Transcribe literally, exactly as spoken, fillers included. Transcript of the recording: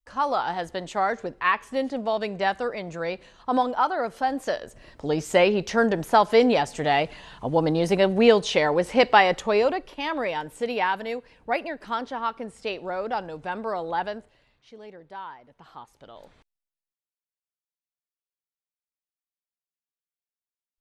Cullah has been charged with accident involving death or injury, among other offenses. Police say he turned himself in yesterday. A woman using a wheelchair was hit by a Toyota Camry on City Avenue, right near Conshohocken State Road on November eleventh. She later died at the hospital.